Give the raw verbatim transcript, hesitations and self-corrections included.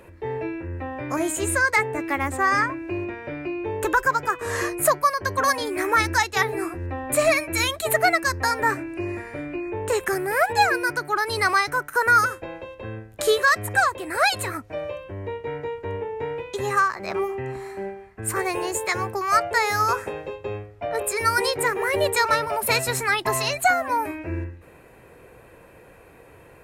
美味しそうだったからさ。ってバカバカ、そこのところに名前書いてあるの全然気づかなかったんだ。てかなんであんなところに名前書くかな。気がつくわけないじゃん。いやでもそれにしても困ったよ。うちのお兄ちゃん毎日甘いもの摂取しないと死んじゃうもん。